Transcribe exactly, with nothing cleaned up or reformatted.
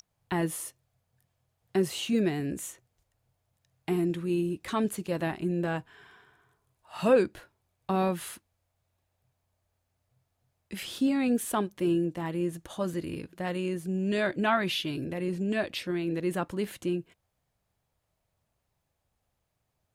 as as humans, and we come together in the hope of hearing something that is positive, that is nur- nourishing, that is nurturing, that is uplifting.